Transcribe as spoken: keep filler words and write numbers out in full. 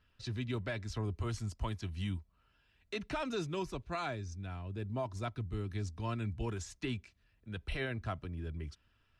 The video back is from the person's point of view. It comes as no surprise now that Mark Zuckerberg has gone and bought a stake in the parent company that makes